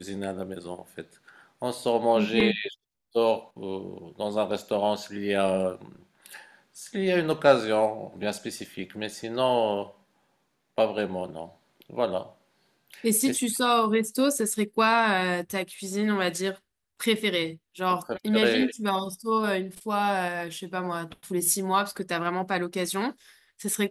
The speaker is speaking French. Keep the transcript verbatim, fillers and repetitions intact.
cuisiner à la maison en fait. On sort manger, Mhm. on sort euh, dans un restaurant s'il y a, s'il y a une occasion bien spécifique, mais sinon, euh, pas vraiment, non. Voilà. Et si Et tu sors au resto, ce serait quoi euh, ta cuisine, on va dire, préférée? vous Genre, imagine, préférez, tu vas au resto euh, une fois, euh, je sais pas moi, tous les six mois, parce que t'as vraiment pas l'occasion. Ce serait